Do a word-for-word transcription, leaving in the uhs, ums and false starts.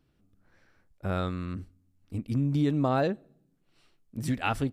ähm, in Indien mal, in Südafrika